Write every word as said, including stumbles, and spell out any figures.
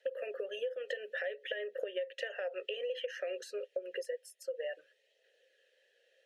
konkurrierenden Pipeline-Projekte haben ähnliche Chancen, umgesetzt zu werden.